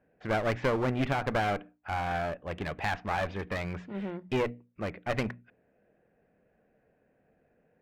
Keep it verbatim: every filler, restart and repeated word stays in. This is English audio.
It's about like, so when you talk about uh, like, you know, past lives or things, mm-hmm. it like I think